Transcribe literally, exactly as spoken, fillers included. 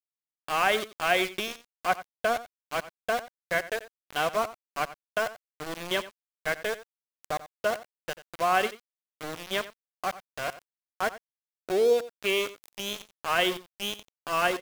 I I D अष्ट अष्ट षट् नव अष्ट शून्यं षट् सप्त चत्वारि शून्यं अष्ट at O K C I C I